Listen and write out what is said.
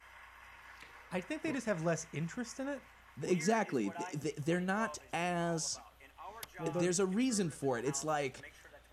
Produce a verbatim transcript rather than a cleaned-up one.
I think they just have less interest in it. Exactly. They're not as... There's a reason for it. It's like...